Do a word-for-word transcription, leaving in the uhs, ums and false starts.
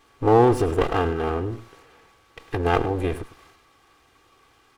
moles of the unknown, and that will give